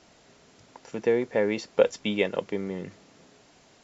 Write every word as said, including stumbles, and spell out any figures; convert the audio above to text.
Furtere Paris Burt's Bee and Obimin